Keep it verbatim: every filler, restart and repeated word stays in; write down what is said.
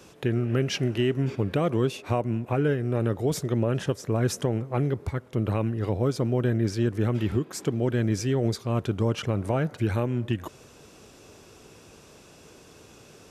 den Menschen geben. Und dadurch haben alle in einer großen Gemeinschaftsleistung angepackt und haben ihre Häuser modernisiert. Wir haben die höchste Modernisierungsrate deutschlandweit. Wir haben die